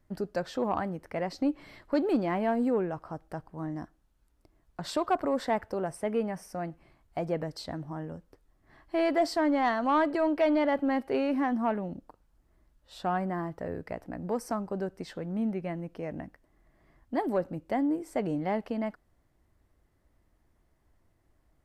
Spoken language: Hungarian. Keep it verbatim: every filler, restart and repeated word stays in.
tudtak soha annyit keresni, hogy mindnyájan jól lakhattak volna. A sok apróságtól a szegényasszony egyebet sem hallott. Édesanyám, adjon kenyeret, mert éhen halunk! Sajnálta őket, meg bosszankodott is, hogy mindig enni kérnek. Nem volt mit tenni szegény lelkének,